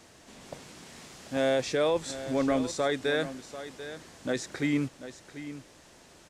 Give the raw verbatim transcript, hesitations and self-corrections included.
uh, shelves, uh, one around the side there. Nice clean, nice clean.